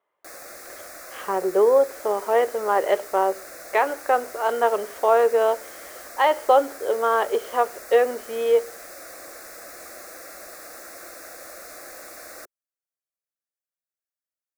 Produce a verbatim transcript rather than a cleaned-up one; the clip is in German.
Hallo zur heute mal etwas ganz, ganz anderen Folge als sonst immer. Ich habe irgendwie